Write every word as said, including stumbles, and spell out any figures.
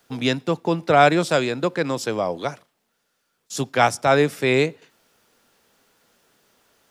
vientos contrarios sabiendo que no se va a ahogar. Su casta de fe